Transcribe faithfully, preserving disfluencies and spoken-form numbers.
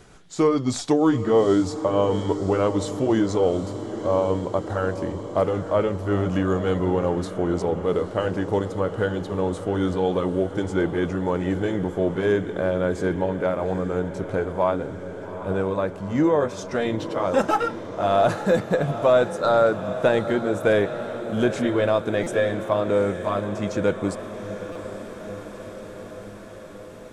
So the story goes, um, when I was four years old, um, apparently, I don't, I don't vividly remember when I was four years old, but apparently according to my parents, when I was four years old, I walked into their bedroom one evening before bed and I said, Mom, Dad, I want to learn to play the violin. And they were like, you are a strange child. uh, but uh, thank goodness they literally went out the next day and found a violin teacher that was